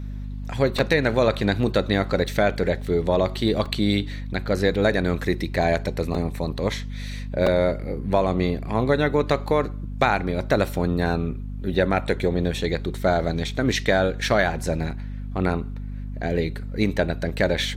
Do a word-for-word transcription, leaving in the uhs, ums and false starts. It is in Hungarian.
hogyha tényleg valakinek mutatni akar egy feltörekvő valaki, akinek azért legyen önkritikája, tehát ez nagyon fontos, valami hanganyagot, akkor bármi a telefonján ugye már tök jó minőséget tud felvenni, és nem is kell saját zene, hanem elég interneten keres